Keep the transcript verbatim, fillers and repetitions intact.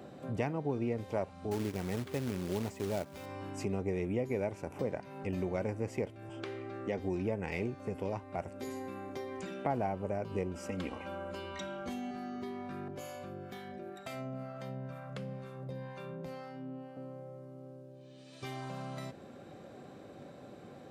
Ya no podía entrar públicamente en ninguna ciudad, sino que debía quedarse afuera, en lugares desiertos, y acudían a él de todas partes. Palabra del Señor.